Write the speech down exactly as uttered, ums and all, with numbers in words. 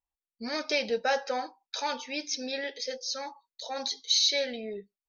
Montée de Battant, trente-huit mille sept cent trente Chélieu